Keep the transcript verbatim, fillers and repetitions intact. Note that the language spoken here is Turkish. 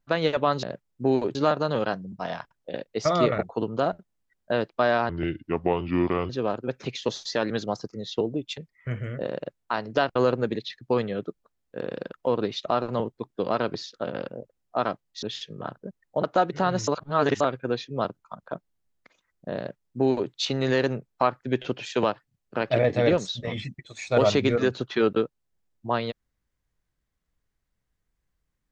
Ben yabancı buculardan öğrendim bayağı. E, Ha eski öğren. okulumda evet bayağı hani yabancı öğrenci vardı ve tek sosyalimiz masa tenisi olduğu için Hı hı. e, hani ders aralarında bile çıkıp oynuyorduk. E, orada işte Arnavutluklu, Arabis, e, Arap arkadaşım vardı. Ona hatta bir tane Hı. salak Malatyalı arkadaşım vardı kanka. E, bu Çinlilerin farklı bir tutuşu var. Evet Raketi biliyor evet. musun onu? Değişik bir tutuşlar O var şekilde biliyorum. tutuyordu. Manyak.